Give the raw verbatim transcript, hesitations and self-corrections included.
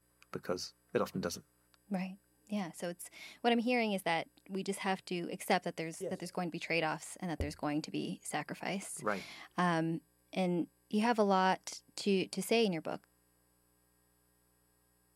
because it often doesn't. Right. Yeah. So it's what I'm hearing is that we just have to accept that there's yes. that there's going to be trade-offs and that there's going to be sacrifice. Right. Um, and you have a lot to, to say in your book.